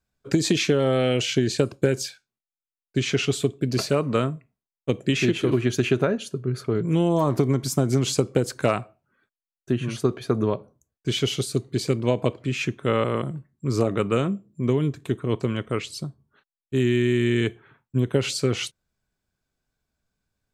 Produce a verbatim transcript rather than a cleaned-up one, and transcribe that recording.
тысяча шестьдесят пять, тысяча шестьсот пятьдесат, да, подписчиков. Ты учишься считать, что происходит? Ну, а тут написано один шестьдесят пять тысяч. тысяча шестьсот пятьдесят два. тысяча шестьсот пятьдесят два подписчика за год, да? Довольно-таки круто, мне кажется. И мне кажется, что